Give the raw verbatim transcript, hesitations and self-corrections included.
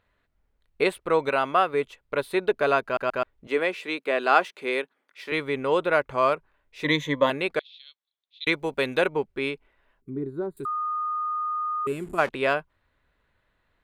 ਇਸ ਪ੍ਰੋਗਰਾਮਾਂ ਵਿੱਚ ਪ੍ਰਸਿੱਧ ਕਲਾਕਾਰ ਜਿਵੇਂ ਸ਼੍ਰੀ ਕੈਲਾਸ਼ ਖੇਰ, ਸ਼੍ਰੀ ਵਿਨੋਦ ਰਾਠੌਰ, ਸ਼੍ਰੀ ਸ਼ਿਬਾਨੀ ਕਸ਼ਅਪ, ਸ਼੍ਰੀ ਭੁਪਿੰਦਰ ਭੁੱਪੀ, ਮਿਰਜ਼ਾ ਸਿਰਸੱਟ, ਪ੍ਰੇਮ ਭਾਟੀਆ